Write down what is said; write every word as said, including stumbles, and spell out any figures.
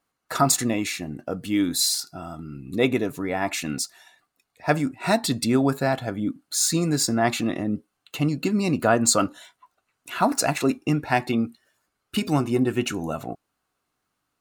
consternation, abuse, um, negative reactions. Have you had to deal with that? Have you seen this in action? And can you give me any guidance on how it's actually impacting people on the individual level?